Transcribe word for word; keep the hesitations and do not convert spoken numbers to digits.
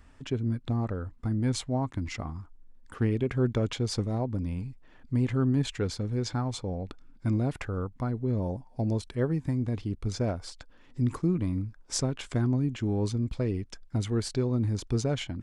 Legitimate daughter by Miss Walkinshaw, created her Duchess of Albany, made her mistress of his household, and left her by will almost everything that he possessed, including such family jewels and plate as were still in his possession.